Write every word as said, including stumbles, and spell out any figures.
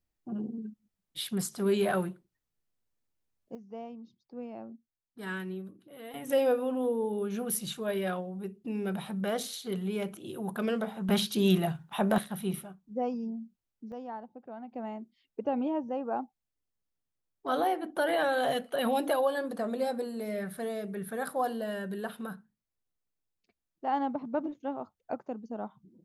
مم، مش مستوية قوي. ازاي مش مستوية قوي؟ يعني آه، زي ما بيقولوا جوسي شوية، وما بحبهاش اللي هي تقيلة، وكمان ما بحبهاش تقيلة، بحبها خفيفة. زي زي على فكرة، وانا كمان. بتعمليها ازاي بقى؟ والله بالطريقة الط- هو انت اولا بتعمليها بالفر... بالفراخ ولا باللحمة؟ لا، انا بحبها بالفراخ أك- اكتر بصراحة.